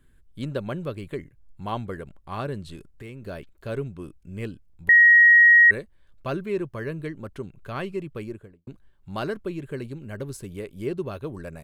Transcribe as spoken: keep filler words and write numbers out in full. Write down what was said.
இந்த மண் வகைகள் மாம்பழம், ஆரஞ்சு, தேங்காய், கரும்பு, நெல், வாழை போன்ற பல்வேறு பழங்கள் மற்றும் காய்கறி பயிர்களையும் மலர் பயிர்களையும் நடவு செய்ய ஏதுவாக உள்ளன.